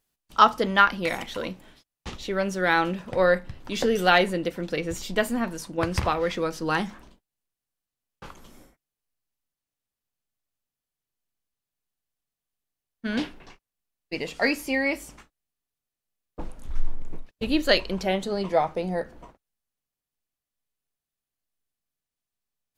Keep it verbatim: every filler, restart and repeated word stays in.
often not here, actually. She runs around, or usually lies in different places. She doesn't have this one spot where she wants to lie. Hmm? Swedish. Are you serious? She keeps, like, intentionally dropping her...